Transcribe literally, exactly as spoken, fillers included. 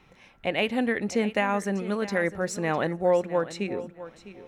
and eight hundred ten thousand military personnel in World War Two.